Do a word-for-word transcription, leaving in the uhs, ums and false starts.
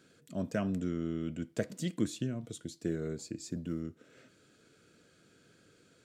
en termes de, de tactique aussi, hein, parce que c'était, euh, c'est, c'est de...